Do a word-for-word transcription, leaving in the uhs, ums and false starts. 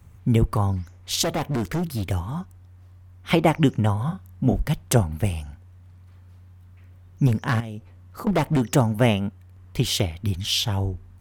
Nếu con sẽ đạt được thứ gì đó, hãy đạt được nó một cách trọn vẹn. Nhưng ai không đạt được trọn vẹn thì sẽ đến sau.